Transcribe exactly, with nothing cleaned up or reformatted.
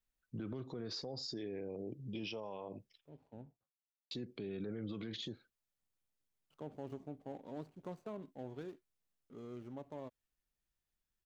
de bonnes connaissances et euh, déjà Je comprends. type et les mêmes objectifs. Je comprends, je comprends. En ce qui concerne, en vrai, euh, je m'attends